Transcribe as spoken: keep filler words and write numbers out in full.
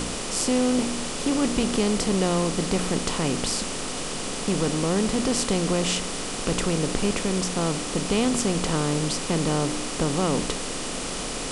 Soon, he would begin to know the different types. He would learn to distinguish between the patrons of the dancing times and of the vote.